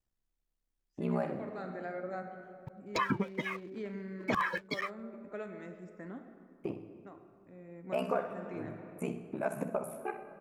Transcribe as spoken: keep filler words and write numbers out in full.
Y Sí, muy bueno, importante, la verdad. Y, y en Colom- Colombia me dijiste, ¿no? sí. No, eh, bueno, En Col- Argentina. sí, las dos.